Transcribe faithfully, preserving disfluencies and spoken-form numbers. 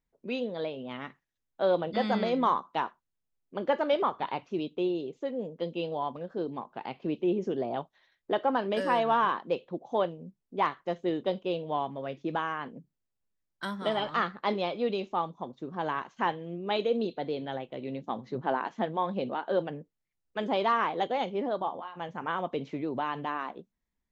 วิ่งอะไรอย่างเงี้ยเออมันอืก็จะไม่เหมาะมกับมันก็จะไม่เหมาะกับแอคทิวิตี้ซึ่งกางเกงวอร์มมันก็คือเหมาะกับแอคทิวิตี้ที่สุดแล้วแล้วก็มันไม่เอใช่ว่าอเด็กทุกคนอยากจะซื้อกางเกงวอร์มมาไว้ที่บ้านอ่าฮะดังนั้นอ่ะอันเนี้ยยูนิฟอร์มของชุพละฉันไม่ได้มีประเด็นอะไรกับยูนิฟอร์มชุพละฉันมองเห็นว่าเออมันมันใช้ได้แล้วก็อย่างที่เธอบอกว่ามันสามารถเอามาเป็นชุดอยู่บ้านได้